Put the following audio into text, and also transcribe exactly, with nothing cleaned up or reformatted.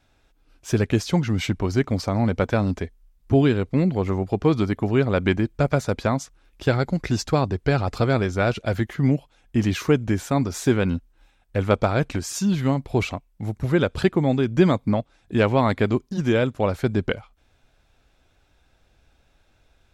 C'est la question que je me suis posée concernant les paternités. Pour y répondre, je vous propose de découvrir la B D Papa Sapiens, qui raconte l'histoire des pères à travers les âges avec humour et les chouettes dessins de Sévanie. Elle va paraître le six juin prochain. Vous pouvez la précommander dès maintenant et avoir un cadeau idéal pour la fête des pères.